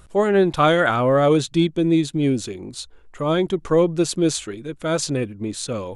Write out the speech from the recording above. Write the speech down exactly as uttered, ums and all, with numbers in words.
For an entire hour I was deep in these musings, trying to probe this mystery that fascinated me so.